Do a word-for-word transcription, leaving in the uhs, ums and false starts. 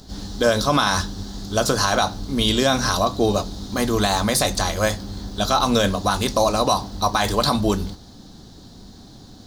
เดินเข้ามาแล้วสุดท้ายแบบมีเรื่องหาว่ากูแบบไม่ดูแลไม่ใส่ใจเว้ยแล้วก็เอาเงินแบบวางที่โต๊ะแล้วก็บอกเอาไปถือว่าทำบุญ